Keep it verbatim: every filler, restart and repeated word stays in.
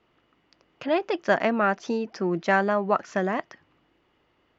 Can I Take The M R T to Jalan Wak Selat?